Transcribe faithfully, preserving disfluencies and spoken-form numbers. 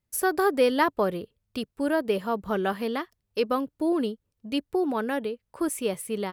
ଔଷଧ ଦେଲା ପରେ ଟିପୁର ଦେହ ଭଲ ହେଲା ଏବଂ ପୁଣି ଦୀପୁ ମନରେ ଖୁସି ଆସିଲା ।